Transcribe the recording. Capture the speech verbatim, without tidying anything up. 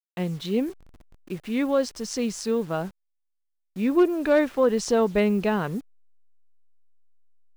And Jim, if you was to see silver, you wouldn't go for to sell Ben Gunn?"